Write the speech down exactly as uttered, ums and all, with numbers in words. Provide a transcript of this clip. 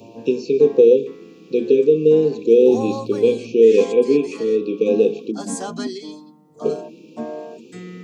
In Singapore, the government's goal is to make sure that every child develops to